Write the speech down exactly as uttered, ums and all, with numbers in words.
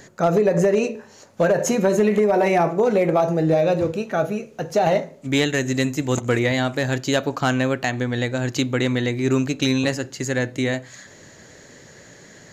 काफ़ी लग्जरी और अच्छी फैसिलिटी वाला ही आपको लेट बाथ मिल जाएगा, जो कि काफ़ी अच्छा है। बीएल रेजिडेंसी बहुत बढ़िया है, यहाँ पे हर चीज़ आपको खाने वो टाइम पे मिलेगा, हर चीज़ बढ़िया मिलेगी, रूम की क्लीननेस अच्छी से रहती है।